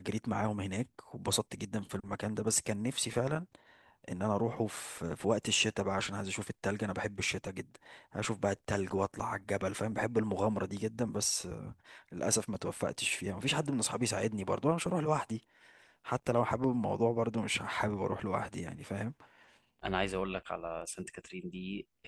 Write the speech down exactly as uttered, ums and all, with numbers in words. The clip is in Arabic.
جريت معاهم هناك واتبسطت جدا في المكان ده، بس كان نفسي فعلا ان انا اروحه في في وقت الشتاء بقى، عشان عايز اشوف التلج. انا بحب الشتاء جدا، اشوف بقى التلج واطلع على الجبل، فاهم؟ بحب المغامرة دي جدا، بس آه، للاسف ما توفقتش فيها. مفيش حد من اصحابي يساعدني برضه، انا مش هروح لوحدي. حتى لو حابب الموضوع برضه مش حابب اروح لوحدي، يعني فاهم؟ انا عايز اقول لك على سانت كاترين دي،